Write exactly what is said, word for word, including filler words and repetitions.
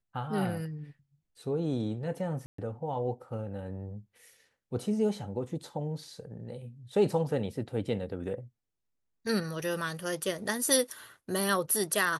啊。嗯所以那这样子的话，我可能我其实有想过去冲绳呢，所以冲绳你是推荐的，对不对？嗯，我觉得蛮推荐，但是没有自驾